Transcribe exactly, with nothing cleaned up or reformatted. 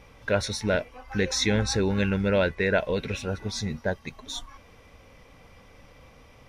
casos la flexión según el número altera otros rasgos sintácticos.